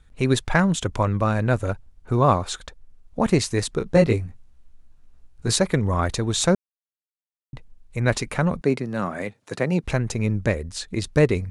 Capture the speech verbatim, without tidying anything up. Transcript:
he was pounced upon by another, who asked, "What is this but bedding?" The second writer was so in that it cannot be denied that any planting in beds is bedding,